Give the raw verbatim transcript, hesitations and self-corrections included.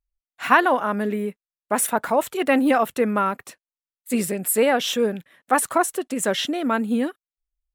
Hallo Amelie, was verkauft ihr denn hier auf dem Markt? Sie sind sehr schön. Was kostet dieser Schneemann hier?